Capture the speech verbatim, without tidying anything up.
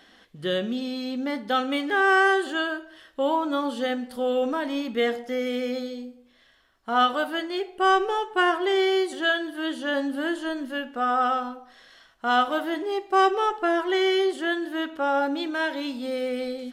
de m'y mettre dans le ménage. Oh non, j'aime trop ma liberté. Ah, revenez pas m'en parler, je ne veux, je ne veux, je ne veux pas. Ah, revenez pas m'en parler, je ne veux pas m'y marier.